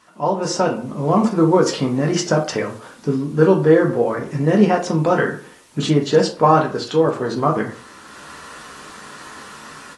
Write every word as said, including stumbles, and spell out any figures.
All of a sudden, along through the woods came Nettie Stubtail, the little bear boy, and Nettie had some butter, which he had just bought at the store for his mother.